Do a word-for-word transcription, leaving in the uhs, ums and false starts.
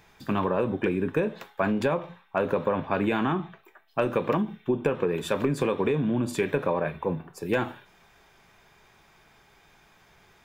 பண்ணக்கூடாது, புக்கில் இருக்குது. பஞ்சாப், அதுக்கப்புறம் ஹரியானா, அதுக்கப்புறம் உத்தரப்பிரதேஷ் அப்படின்னு சொல்லக்கூடிய மூணு ஸ்டேட்டை கவர் ஆகிருக்கும். சரியா?